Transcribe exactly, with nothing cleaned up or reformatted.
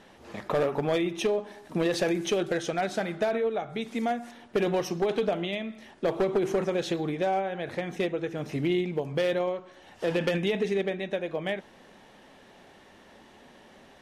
Como he dicho, como ya se ha dicho, el personal sanitario, las víctimas, pero por supuesto también los cuerpos y fuerzas de seguridad, emergencia y protección civil, bomberos, dependientes y dependientes de comercio.